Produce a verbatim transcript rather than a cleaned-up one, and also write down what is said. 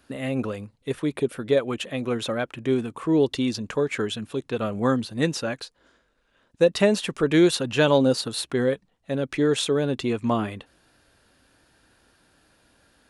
In angling, if we could forget which anglers are apt to do the cruelties and tortures inflicted on worms and insects, that tends to produce a gentleness of spirit and a pure serenity of mind.